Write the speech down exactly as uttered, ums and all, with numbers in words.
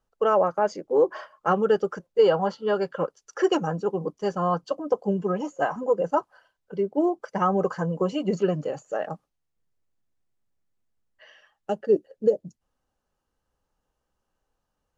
돌아와 가지고 아무래도 그때 영어 실력에 그렇 크게 만족을 못 해서 쪼금 더 공부를 했어요, 한국에서. 그리고 그다음으로 간 곳이 뉴질랜드였어요. 아 그 네.